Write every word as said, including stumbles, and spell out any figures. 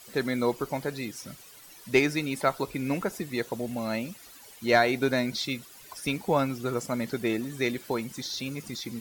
terminou por conta disso. Desde o início ela falou que nunca se via como mãe. E aí durante cinco anos do relacionamento deles, ele foi insistindo, insistindo,